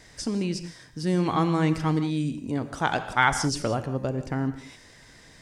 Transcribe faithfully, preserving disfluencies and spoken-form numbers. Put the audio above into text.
Some of these Zoom online comedy, you know, cl- classes, for lack of a better term,